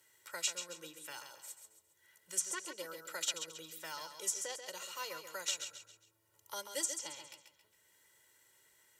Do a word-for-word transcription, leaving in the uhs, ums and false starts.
pressure relief valve. The secondary pressure relief valve is set at a higher pressure. On this tank,